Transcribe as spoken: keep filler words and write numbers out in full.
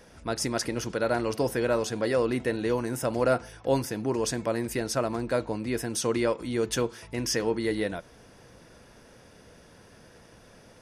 Máximas que no superarán los doce grados en Valladolid, en León, en Zamora, once en Burgos, en Palencia, en Salamanca, con diez en Soria y ocho en Segovia y en Ávila.